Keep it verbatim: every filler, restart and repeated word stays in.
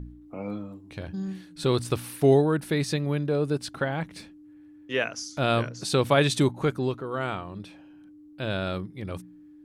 Oh. Okay. Mm. So it's the forward-facing window that's cracked? Yes. Um, yes. So if I just do a quick look around, uh, you know,